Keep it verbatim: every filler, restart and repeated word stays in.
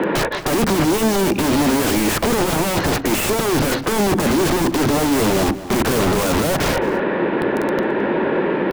Стоит видение из медвежьей шкуры ворвался в пещеру и застыл неподвижным изваянием, прикрыв глаза,